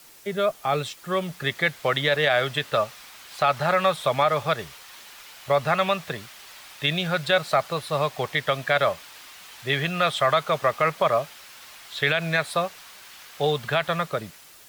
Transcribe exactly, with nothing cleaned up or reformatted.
ର ଆଲଷ୍ଟ୍ରୋମ୍ କ୍ରିକେଟ୍ ପଡ଼ିଆରେ ଆୟୋଜିତ ସାଧାରଣ ସମାରୋହରେ ପ୍ରଧାନମନ୍ତ୍ରୀ ତିନି ହଜାର ସାତଶହ କୋଟି ଟଙ୍କାର ବିଭିନ୍ନ ସଡ଼କ ପ୍ରକଳ୍ପର ଶିଳାନ୍ୟାସ ଓ ଉଦ୍ଘାଟନ କରିବେ।